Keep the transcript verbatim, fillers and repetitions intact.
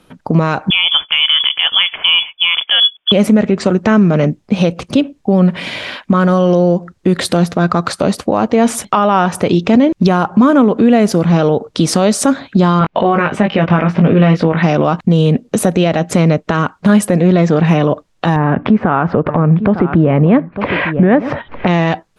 kun mä... Esimerkiksi oli tämmöinen hetki, kun mä oon ollut yksitoista- vai kaksitoistavuotias ala-asteikäinen ja mä oon ollut yleisurheilukisoissa ja Oona, säkin oot harrastanut yleisurheilua, niin sä tiedät sen, että naisten yleisurheilu ää, kisa-asut on tosi pieniä. Tosi pieniä. Myös ää,